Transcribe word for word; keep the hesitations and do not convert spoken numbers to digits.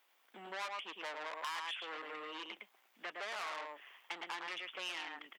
more people will actually read the bill and understand